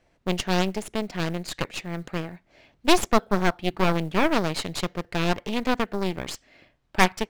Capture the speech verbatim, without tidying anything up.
when trying to spend time in Scripture and prayer. This book will help you grow in your relationship with God and other believers. Practically